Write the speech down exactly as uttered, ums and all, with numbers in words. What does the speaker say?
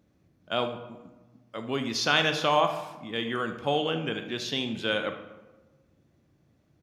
Uh, will you sign us off? You're in Poland, and it just seems uh,